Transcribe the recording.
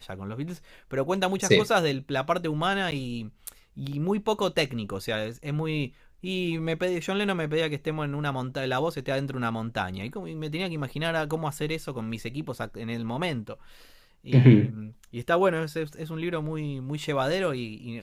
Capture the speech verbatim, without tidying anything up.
ya con los Beatles, pero cuenta muchas sí. cosas de la parte humana y, y muy poco técnico, o sea, es, es muy... Y me pedí, John Lennon me pedía que estemos en una montaña, la voz esté adentro de una montaña, y, como, y me tenía que imaginar a cómo hacer eso con mis equipos en el momento. Y, uh-huh. y está bueno, es, es un libro muy, muy llevadero y, y